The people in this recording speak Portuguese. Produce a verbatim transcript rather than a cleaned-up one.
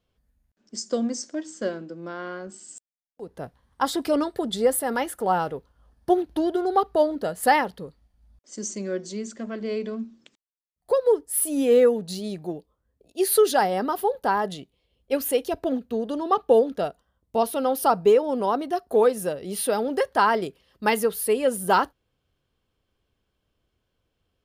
Estou me esforçando, mas Escuta, acho que eu não podia ser mais claro. Põe tudo numa ponta, certo? se o senhor diz, cavalheiro, Como se eu digo? Isso já é má vontade. Eu sei que é pôr tudo numa ponta. Posso não saber o nome da coisa, isso é um detalhe, mas eu sei exatamente